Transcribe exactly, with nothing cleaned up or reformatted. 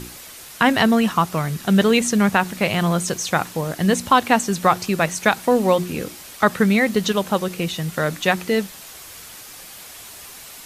I'm Emily Hawthorne, a Middle East and North Africa analyst at Stratfor, and this podcast is brought to you by Stratfor Worldview, our premier digital publication for objective,